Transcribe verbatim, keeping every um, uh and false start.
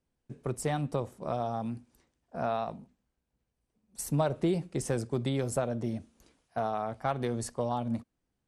procentov um, uh, smrti, ki se zgodijo zaradi uh, kardiovaskularnih